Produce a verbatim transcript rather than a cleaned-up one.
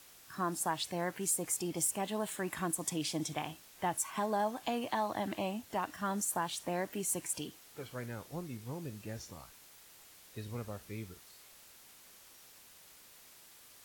com slash therapy sixty to schedule a free consultation today. That's hello, A L M A dot com slash therapy sixty. Because right now, on the Roman guest log is one of our favorites.